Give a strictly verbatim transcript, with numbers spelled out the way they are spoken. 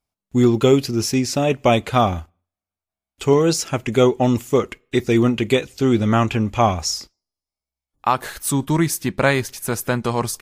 We will go to the seaside by car. Tourists have to go on foot if they want to get through the mountain pass. Ak chcú turisti prejsť cez tento horský